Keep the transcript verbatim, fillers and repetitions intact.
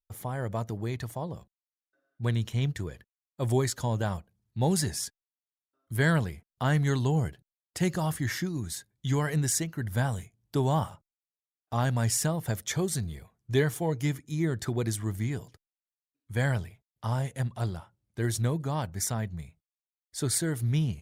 the fire about the way to follow. When he came to it, a voice called out, "Moses, verily, I am your Lord. Take off your shoes. You are in the sacred valley, Doah. I myself have chosen you. Therefore give ear to what is revealed. Verily, I am Allah. There is no God beside me. So serve me